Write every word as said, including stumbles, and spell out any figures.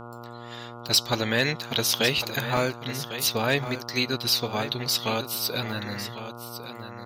Das Parlament hat das Recht erhalten, zwei Mitglieder des Verwaltungsrats zu ernennen.